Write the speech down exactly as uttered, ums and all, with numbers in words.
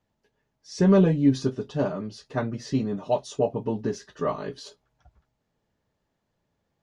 Similar use of the terms can be seen in hot-swappable disk drives.